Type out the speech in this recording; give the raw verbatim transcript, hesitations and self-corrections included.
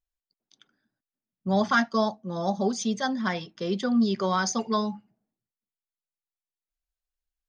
我發覺我好似真係幾鍾意個阿叔囉